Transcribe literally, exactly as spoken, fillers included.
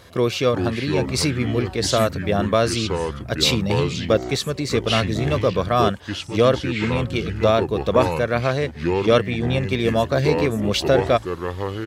Croatia और Hungary या किसी भी मुल्क के साथ बयानबाजी अच्छी नहीं। बदकिस्मती से पनाहगज़ीनों का बहरान यूरोपीय यूनियन की इक़दार को तबाह कर रहा है। यूरोपीय यूनियन के लिए मौका है कि वो मुश्तरका